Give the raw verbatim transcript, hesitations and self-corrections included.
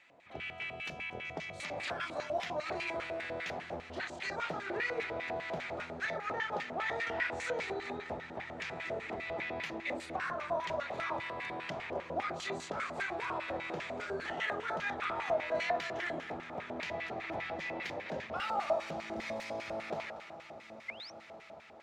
Sometimes I won't believe, just give up and believe, but they will never plant that seed. In spite of all the talk, once you start to walk, the land will be all there again. Oh.